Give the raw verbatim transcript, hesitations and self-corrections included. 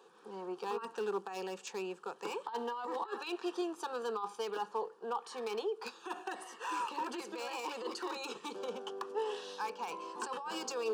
There we go. I like the little bay leaf tree you've got there. I know. Well, I've been picking some of them off there, but I thought not too many because I'll just be left with a twig. Okay, so while you're doing